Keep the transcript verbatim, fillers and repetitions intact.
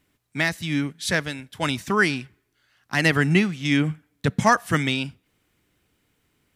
Matthew seven twenty-three, I never knew you. Depart from me,